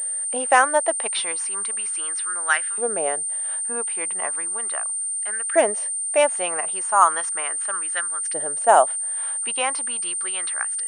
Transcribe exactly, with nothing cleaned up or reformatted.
He found that the pictures seemed to be scenes from the life of a man who appeared in every window, and the prince, fancying that he saw in this man some resemblance to himself, began to be deeply interested.